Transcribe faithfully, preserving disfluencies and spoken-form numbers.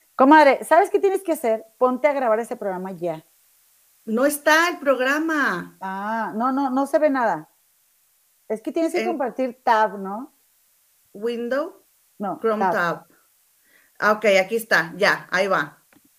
Comadre, ¿sabes qué tienes que hacer? Ponte a grabar ese programa ya. No está el programa. Ah, no, no, no se ve nada. Es que tienes que eh, compartir tab, ¿no? Window. No. Chrome tab. tab. Ah, ok, aquí está. Ya, ahí va.